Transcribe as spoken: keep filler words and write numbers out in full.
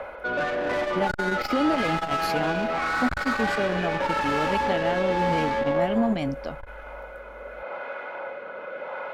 La reducción de la inflación constituye un objetivo declarado desde el primer momento.